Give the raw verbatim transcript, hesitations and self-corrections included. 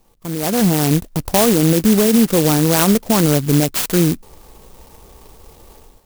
On the other hand, Apollyon may be waiting for one round the corner of the next street.